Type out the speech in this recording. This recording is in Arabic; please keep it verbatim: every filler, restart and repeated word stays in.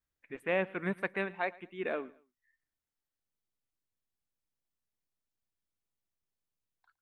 تسافر، نفسك تعمل حاجات كتير قوي.